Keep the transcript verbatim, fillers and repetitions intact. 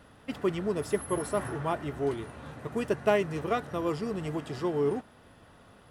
по нему на всех парусах ума и воли. Какой-то тайный враг наложил на него тяжелую руку.